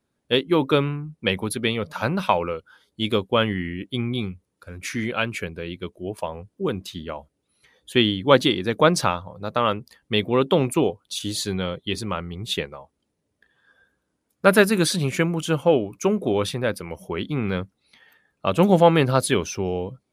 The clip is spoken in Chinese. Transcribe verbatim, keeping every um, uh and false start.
诶又跟美国这边又谈好了一个关于因应可能区域安全的一个国防问题哦。所以外界也在观察、哦、那当然美国的动作其实呢也是蛮明显的哦。那在这个事情宣布之后，中国现在怎么回应呢？啊，中国方面他只有说